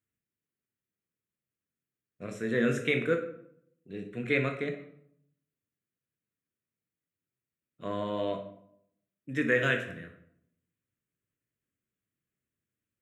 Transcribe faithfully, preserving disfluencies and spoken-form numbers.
알았어. 이제 연습 게임 끝. 이제 본 게임 할게. 어, 이제 내가 할 차례야.